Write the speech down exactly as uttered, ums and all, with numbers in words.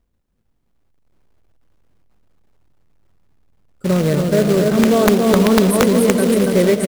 그러게요. 그래도 한번 경험이 있으시니까 계획